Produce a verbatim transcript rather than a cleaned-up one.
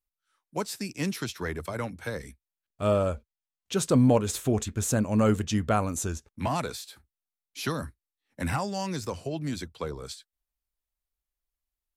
What's the interest rate if I don't pay? Uh, just a modest forty percent on overdue balances. Modest? Sure. And how long is the hold music playlist?